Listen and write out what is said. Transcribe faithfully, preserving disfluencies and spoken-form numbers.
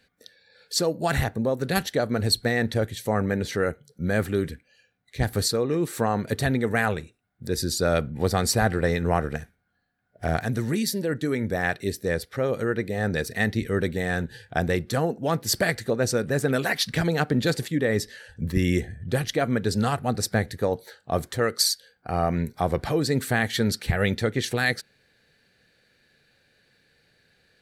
So what happened? Well, the Dutch government has banned Turkish Foreign Minister Mevlut Cavusoglu from attending a rally. This is uh, was on Saturday in Rotterdam. Uh, and the reason they're doing that is there's pro-Erdogan, there's anti-Erdogan, and they don't want the spectacle. There's a there's an election coming up in just a few days. The Dutch government does not want the spectacle of Turks, um, of opposing factions carrying Turkish flags.